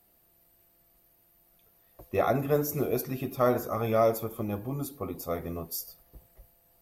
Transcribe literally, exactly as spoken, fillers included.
Der angrenzende östliche Teil des Areals wird von der Bundespolizei genutzt.